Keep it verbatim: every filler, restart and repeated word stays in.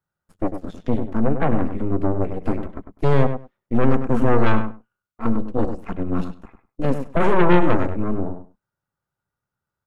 そうですし、食べ物にいろんな道具を入れたりとかっていう、いろんな工夫があの当時されました。で、そういうものが今の